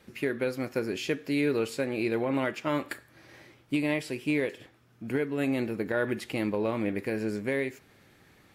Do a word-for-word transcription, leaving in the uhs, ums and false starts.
pure bismuth as it's shipped to you. They'll send you either one large hunk. You can actually hear it dribbling into the garbage can below me because it's very